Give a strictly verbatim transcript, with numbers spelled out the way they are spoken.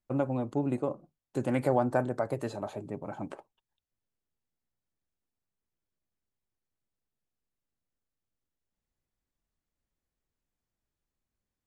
hablando con el público, de tener que aguantarle paquetes a la gente, por ejemplo.